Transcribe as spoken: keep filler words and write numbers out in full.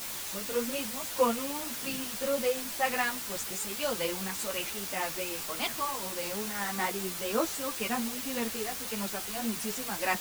Nosotros mismos con un filtro de Instagram, pues qué sé yo, de unas orejitas de conejo o de una nariz de oso, que eran muy divertidas y que nos hacían muchísima gracia.